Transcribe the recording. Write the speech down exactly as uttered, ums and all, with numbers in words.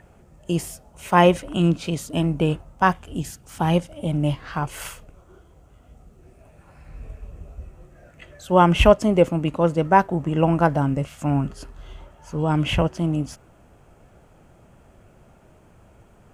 is five inches and the back is five and a half. So I'm shortening the front because the back will be longer than the front, so I'm shortening it.